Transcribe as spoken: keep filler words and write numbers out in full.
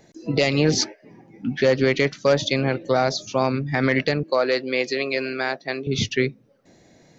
Daniels graduated first in her class from Hamilton College, majoring in math and history.